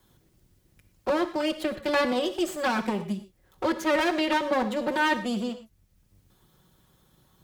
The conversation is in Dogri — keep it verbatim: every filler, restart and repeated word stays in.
ओह् कोई चुटकला नेईं ही सना करदी, ओह् छड़ा मेरा मौजू बना दी ही।